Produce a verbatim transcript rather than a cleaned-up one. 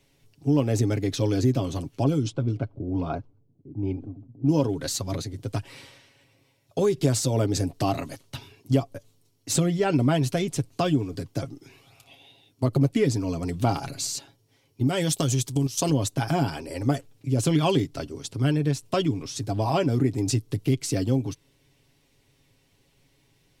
mulla on esimerkiksi ollut, ja siitä on saanut paljon ystäviltä kuulla, että niin nuoruudessa varsinkin tätä oikeassa olemisen tarvetta. Ja se oli jännä, mä en sitä itse tajunnut, että vaikka mä tiesin olevani väärässä, niin mä en jostain syystä voinut sanoa sitä ääneen. Mä, ja se oli alitajuista. Mä en edes tajunnut sitä, vaan aina yritin sitten keksiä jonkun